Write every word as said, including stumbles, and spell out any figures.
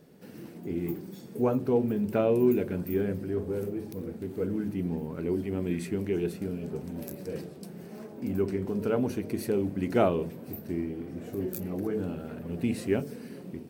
Eh, ¿Cuánto ha aumentado la cantidad de empleos verdes con respecto al último, a la última medición que había sido en el dos mil dieciséis? Y lo que encontramos es que se ha duplicado. Este, eso es una buena noticia.